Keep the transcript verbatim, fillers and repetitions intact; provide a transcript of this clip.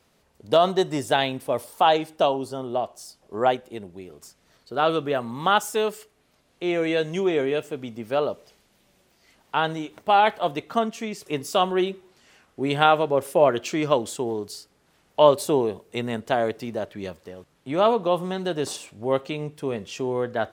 done the design for five thousand lots right in Wales. So that will be a massive area, new area for be developed. And the part of the countries, in summary, we have about forty-three households also in the entirety that we have dealt. You have a government that is working to ensure that